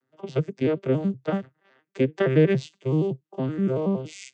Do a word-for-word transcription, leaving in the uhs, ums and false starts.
cosa que te iba a preguntar, ¿qué tal eres tú con los